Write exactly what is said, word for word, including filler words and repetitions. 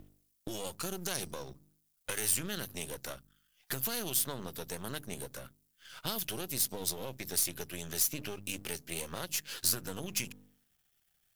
Уокър Дайбъл. Резюме на книгата. Каква е основната тема на книгата? Авторът използва опита си като инвеститор и предприемач, за да научи